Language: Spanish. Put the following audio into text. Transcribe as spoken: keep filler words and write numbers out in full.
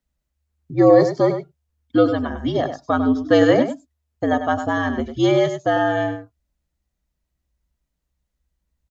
Yo estoy los demás días, cuando ustedes se la pasan de fiesta.